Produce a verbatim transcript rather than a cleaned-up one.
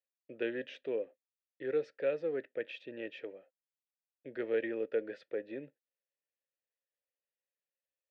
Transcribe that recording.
Да ведь что, и рассказывать почти нечего. Говорил это господин